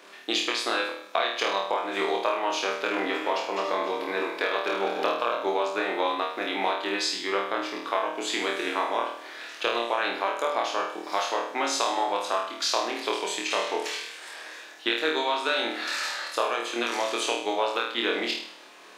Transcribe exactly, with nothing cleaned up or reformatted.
ինչպես նաև այդ ճանապարհների օտարման շերտերում եւ պաշտպանական գոտիներում տեղադրվող դատարկ գովազդային վահանակների մակերեսի յուրաքանչյուր քառակուսի մետրի համար ճանապարհային հարկը հաշվարկվում է սահմանված հարկի քսանհինգ տոկոսի չափով։ Եթե գովազդային ծառայություններ մատուցող գովազդակիրը միշտ